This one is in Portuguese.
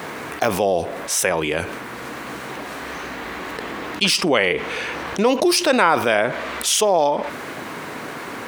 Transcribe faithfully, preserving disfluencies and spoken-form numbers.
Avó Célia. Isto é, não custa nada, só